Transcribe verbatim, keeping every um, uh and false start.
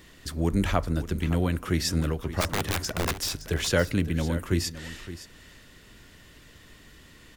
It wouldn't happen, that there'd be no increase in the local property tax, and it's, there'd certainly be no increase